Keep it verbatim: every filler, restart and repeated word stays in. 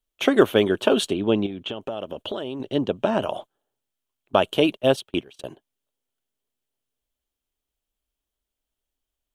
Trigger Finger Toasty When You Jump Out of a Plane into Battle by Kate S. Peterson.